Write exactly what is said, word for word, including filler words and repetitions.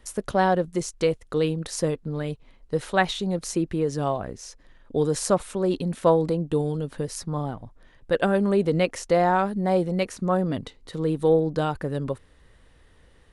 As the cloud of this death gleamed certainly, the flashing of Sepia's eyes, or the softly enfolding dawn of her smile, but only the next hour, nay, the next moment, to leave all darker than before.